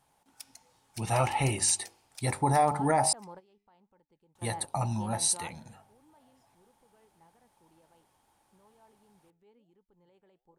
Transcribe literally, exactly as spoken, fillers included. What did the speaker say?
Without haste, yet without rest, yet unresting.